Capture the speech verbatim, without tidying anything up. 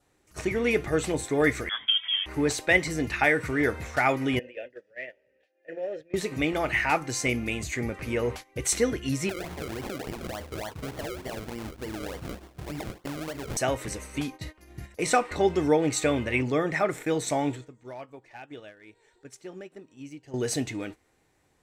Clearly a personal story for who has spent his entire career proudly in the underground. And while his music may not have the same mainstream appeal, it's still easy to listen to itself as a feat. Aesop told the Rolling Stone that he learned how to fill songs with a broad vocabulary, but still make them easy to listen to and